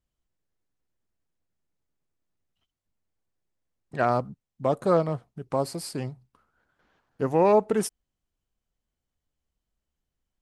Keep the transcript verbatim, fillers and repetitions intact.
Ah, bacana, me passa sim. Eu vou precisar.